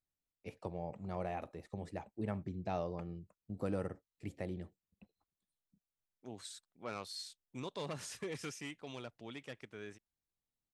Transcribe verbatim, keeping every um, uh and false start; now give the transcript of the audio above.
es como una obra de arte, es como si las hubieran pintado con un color cristalino. Uf, bueno, s- no todas, eso sí, como las públicas que te decía.